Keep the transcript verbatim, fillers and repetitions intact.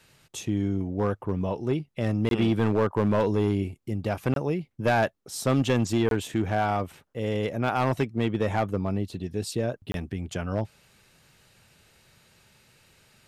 to work remotely and maybe even work remotely indefinitely, that some Gen Zers who have a, and I don't think maybe they have the money to do this yet, again, being general,